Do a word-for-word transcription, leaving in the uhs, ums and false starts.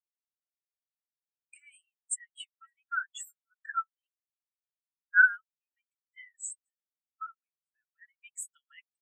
Okay, thank you very much for coming. Now we make a test, but with a very big stomach.